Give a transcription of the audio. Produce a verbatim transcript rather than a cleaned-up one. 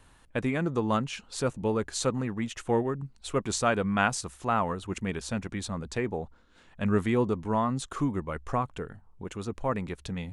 At the end of the lunch, Seth Bullock suddenly reached forward, swept aside a mass of flowers which made a centerpiece on the table, and revealed a bronze cougar by Proctor, which was a parting gift to me.